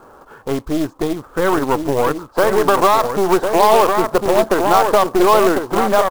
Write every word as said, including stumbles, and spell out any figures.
A P's Dave Ferry reports. Sergei Bobrovsky was flawless as the Panthers knocked off the Oilers three nothing.